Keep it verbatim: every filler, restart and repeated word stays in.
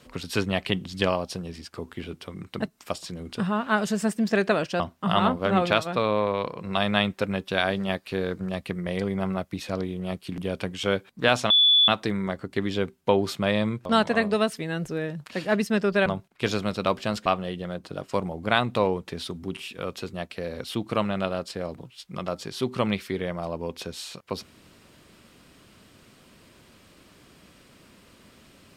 akože cez nejaké vzdelávacie neziskovky, že to je fascinujúce. Aha, a že sa s tým stretávaš často? No, áno, veľmi zaujímavé. Často aj na internete aj nejaké, nejaké maily nám napísali nejakí ľudia, takže ja sa na tým ako keby, že pousmejem. No a teda kto vás financuje? Tak aby sme to teda... No, keďže sme teda občiansky, hlavne ideme teda formou grantov, tie sú buď cez nejaké súkromné nadácie, alebo nadácie súkromných firiem, alebo cez